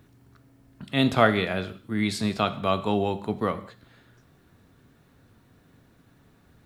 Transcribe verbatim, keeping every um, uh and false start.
And Target, as we recently talked about, go woke, go broke.